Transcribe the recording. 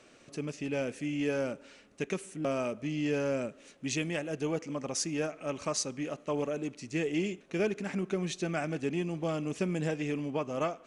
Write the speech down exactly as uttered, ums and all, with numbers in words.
متمثلة في تكفل بجميع الأدوات المدرسية الخاصة بالطور الابتدائي. كذلك نحن كمجتمع مدني نثمن هذه المبادرة